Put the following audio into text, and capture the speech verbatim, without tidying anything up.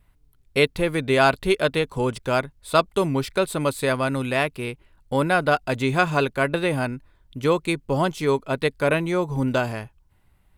ਇੱਥੇ ਵਿਦਿਆਰਥੀ ਅਤੇ ਖੋਜਕਾਰ ਸਭ ਤੋਂ ਮੁਸ਼ਕਲ ਸਮੱਸਿਆਵਾਂ ਨੂੰ ਲੈ ਕੇ ਉਨ੍ਹਾਂ ਦਾ ਅਜਿਹਾ ਹੱਲ ਕੱਢਦੇ ਹਨ ਜੋ ਕਿ ਪਹੁੰਚਯੋਗ ਅਤੇ ਕਰਨਯੋਗ ਹੁੰਦਾ ਹੈ।